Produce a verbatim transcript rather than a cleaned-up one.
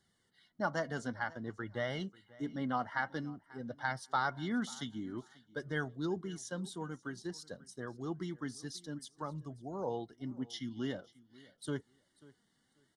Now, that doesn't happen every day. It may not happen in the past five years to you, but there will be some sort of resistance. There will be resistance from the world in which you live. So if